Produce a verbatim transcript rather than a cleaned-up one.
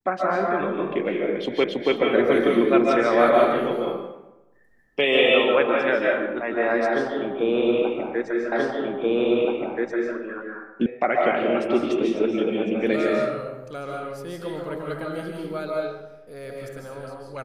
pasa algo, ¿no? Porque, bueno, eso puede, eso puede pasar en cualquier lugar, sea barato, ¿no? Pero bueno, o sea, la idea es que la gente, la gente de esa comunidad para que haya más turistas y se generen más ingresos. Claro, sí, como por ejemplo acá en México igual, eh, pues tenemos